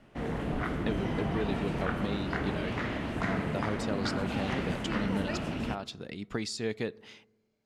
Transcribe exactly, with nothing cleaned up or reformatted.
It, it really would help me, you know. Um, the hotel is located about twenty minutes by car to the Ypres circuit.